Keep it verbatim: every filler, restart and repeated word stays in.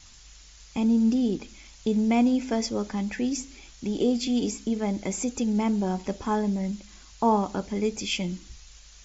And indeed, in many first world countries, the A G is even a sitting member of the parliament or a politician.